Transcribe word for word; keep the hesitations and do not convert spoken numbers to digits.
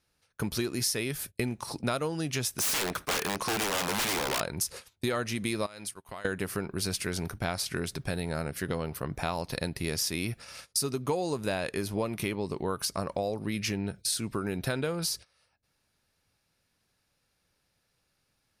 completely safe, inc- not only just the sink, but including on the linear lines. The R G B lines require different resistors and capacitors depending on if you're going from P A L to N T S C. So the goal of that is one cable that works on all region Super Nintendos.